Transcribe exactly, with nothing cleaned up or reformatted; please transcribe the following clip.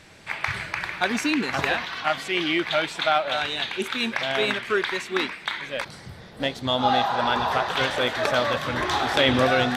Have you seen this? I've, yeah. I've seen you post about it. Oh uh, yeah. It's been um, being approved this week. Is it? Makes more money for the manufacturer, so they can sell different the same rubber in